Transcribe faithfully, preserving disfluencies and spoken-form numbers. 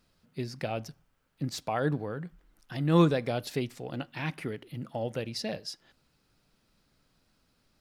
is God's inspired word. I know that God's faithful and accurate in all that he says.